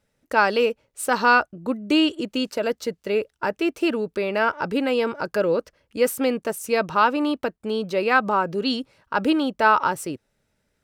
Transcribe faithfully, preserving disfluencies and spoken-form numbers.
काले सः गुड्डी इति चलच्चित्रे अतिथिरूपेण अभिनयम् अकरोत्, यस्मिन् तस्य भाविनी पत्नी जया बाधुरी अभिनीता आसीत्।